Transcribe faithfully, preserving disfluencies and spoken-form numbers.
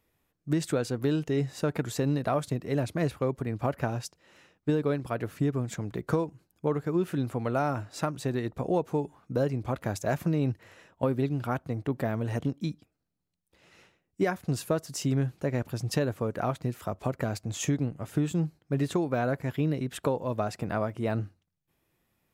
Hvis du altså vil det, så kan du sende et afsnit eller smagsprøve på din podcast ved at gå ind på radio fire punktum d k, hvor du kan udfylde en formular samt sætte et par ord på, hvad din podcast er for en, og i hvilken retning du gerne vil have den i. I aftens første time, der kan jeg præsentere dig for et afsnit fra podcasten Psyken og Fysen med de to værter Karina Ibsgaard og Vasken Avagian.